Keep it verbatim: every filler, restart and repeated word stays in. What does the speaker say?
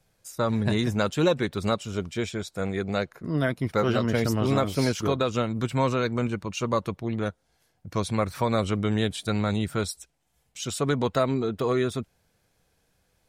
mniej znaczy lepiej. To znaczy, że gdzieś jest ten jednak na jakimś pewna część wspólna. W sumie szkoda, że być może jak będzie potrzeba, to pójdę po smartfona, żeby mieć ten manifest przy sobie, bo tam to jest